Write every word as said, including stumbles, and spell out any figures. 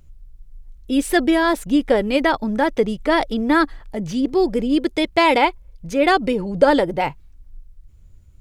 इस अभ्यास गी करने दा उं'दा तरीका इन्ना अजीबो गरीब ते भैड़ा ऐ जेह्ड़ा बेहूदा लगदा ऐ।